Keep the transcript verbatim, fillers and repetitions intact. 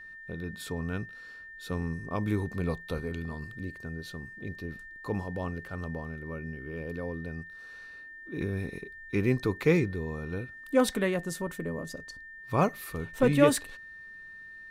eller sonen, som ja, blir ihop med Lotta eller någon liknande som inte kommer ha barn eller kan ha barn eller vad det nu är, eller åldern. Är det inte okej okay då, eller? Jag skulle ha jättesvårt för det oavsett. Varför? För att jag sk-